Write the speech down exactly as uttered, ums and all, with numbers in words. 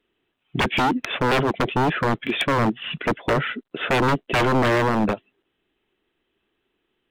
Depuis, son œuvre continue sous l'impulsion d'un disciple proche, Swami Terumalananda.